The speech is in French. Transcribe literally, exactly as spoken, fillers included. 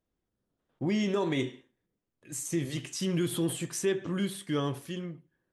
Oui, non, mais c'est victime de son succès plus qu'un film.